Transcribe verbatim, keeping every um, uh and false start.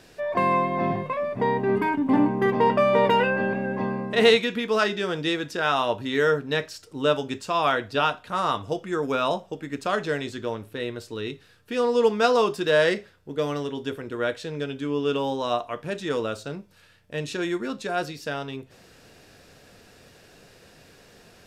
Hey, good people, how you doing? David Taub here, next level guitar dot com. Hope you're well. Hope your guitar journeys are going famously. Feeling a little mellow today. We'll go in a little different direction. Going to do a little uh, arpeggio lesson and show you a real jazzy sounding